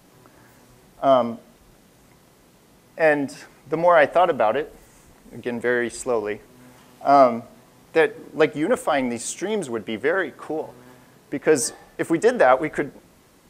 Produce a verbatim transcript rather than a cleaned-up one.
Um, and the more I thought about it, again, very slowly, um, that like unifying these streams would be very cool. Because if we did that, we could